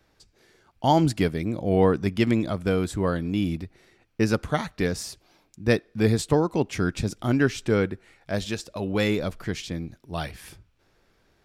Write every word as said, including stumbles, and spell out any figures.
Almsgiving, or the giving of those who are in need, is a practice that the historical church has understood as just a way of Christian life.